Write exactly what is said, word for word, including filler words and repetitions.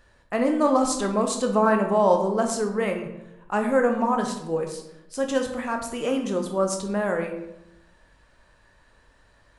And in the lustre most divine of all, the lesser ring, I heard a modest voice, such as perhaps the angel's was to Mary.